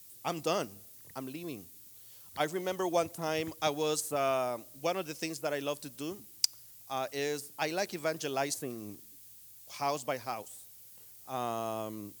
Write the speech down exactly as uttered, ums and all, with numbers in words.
I'm done. I'm leaving. I remember one time I was, uh, one of the things that I love to do uh, is I like evangelizing house by house. Um,